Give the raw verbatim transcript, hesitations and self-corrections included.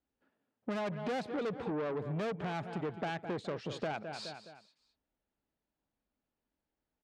were now desperately poor with no path to get back their social status.